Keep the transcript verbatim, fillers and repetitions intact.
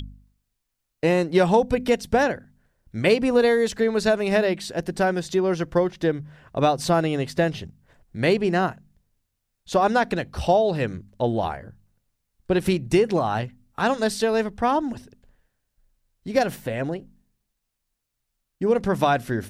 And you hope it gets better. Maybe Ladarius Green was having headaches at the time the Steelers approached him about signing an extension. Maybe not. So I'm not going to call him a liar. But if he did lie, I don't necessarily have a problem with it. You got a family. You want to provide for your